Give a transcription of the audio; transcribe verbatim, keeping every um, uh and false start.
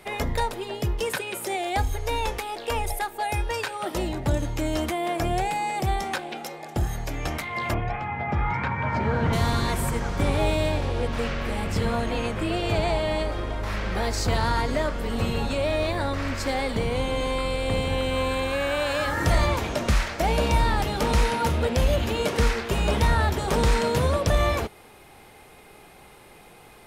कभी किसी से अपने लेके सफर में यूं ही बढ़ते रहे हैं। जो रास्ते दिक्कत जोने दिए मशाल लिए हम चले।